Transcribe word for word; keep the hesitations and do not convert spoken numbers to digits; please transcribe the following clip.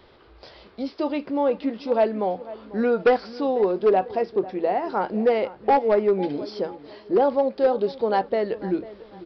Historiquement et culturellement, le berceau de la presse populaire naît au Royaume-Uni. L'inventeur de ce qu'on appelle le